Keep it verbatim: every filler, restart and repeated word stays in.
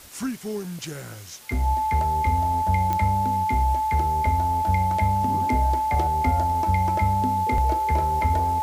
Freeform Jazz.